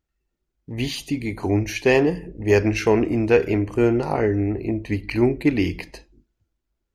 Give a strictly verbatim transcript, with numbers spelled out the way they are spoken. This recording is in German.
Wichtige Grundsteine werden schon in der embryonalen Entwicklung gelegt.